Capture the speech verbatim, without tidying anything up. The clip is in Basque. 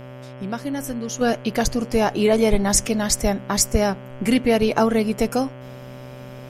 Imaginatzen duzue ikasturtea irailaren azken astean hastea gripeari aurre egiteko?